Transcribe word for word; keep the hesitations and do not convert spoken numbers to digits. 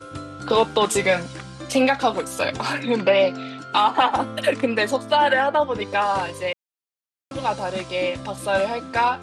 그것도 지금 생각하고 있어요. 근데 아 근데 석사를 하다 보니까 이제 가 다르게 박사를 할까